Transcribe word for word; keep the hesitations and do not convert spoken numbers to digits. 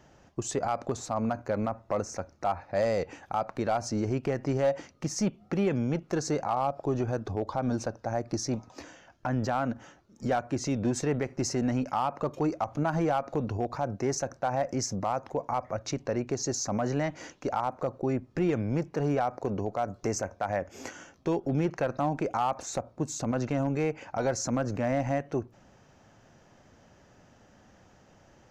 उससे आपको सामना करना पड़ सकता है। आपकी राशि यही कहती है किसी प्रिय मित्र से आपको जो है धोखा मिल सकता है, किसी अनजान या किसी दूसरे व्यक्ति से नहीं, आपका कोई अपना ही आपको धोखा दे सकता है। इस बात को आप अच्छी तरीके से समझ लें कि आपका कोई प्रिय मित्र ही आपको धोखा दे सकता है। तो उम्मीद करता हूं कि आप सब कुछ समझ गए होंगे। अगर समझ गए हैं तो